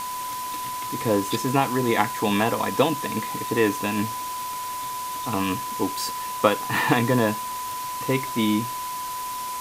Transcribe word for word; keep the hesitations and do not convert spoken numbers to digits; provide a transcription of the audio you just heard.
because this is not really actual metal, I don't think. If it is, then, um, oops. But I'm gonna take the